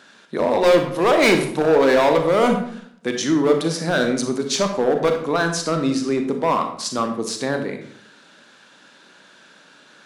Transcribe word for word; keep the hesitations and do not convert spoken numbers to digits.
"You're a brave boy, Oliver." The Jew rubbed his hands with a chuckle, but glanced uneasily at the box, notwithstanding.